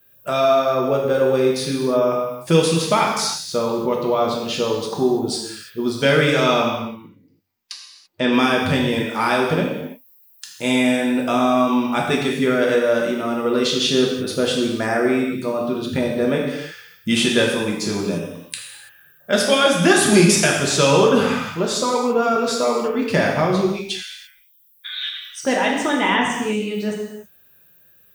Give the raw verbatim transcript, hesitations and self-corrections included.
uh, what better way to uh, fill some spots? So we brought the wives on the show. It was cool. It was, it was very, um, in my opinion, eye-opening. And um, I think if you're uh, you know, in a relationship, especially married, going through this pandemic, you should definitely tune in. As far as this week's episode, let's start with uh, let's start with a recap. How was your week? It's good. I just wanted to ask you. You just